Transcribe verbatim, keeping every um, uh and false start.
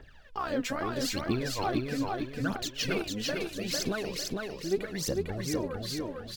I am trying to see if I can not change, slowly, slowly, make it resemble yours.